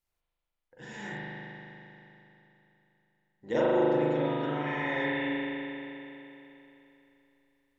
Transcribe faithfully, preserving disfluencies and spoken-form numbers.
Ya, pues, tenés que abandonar el...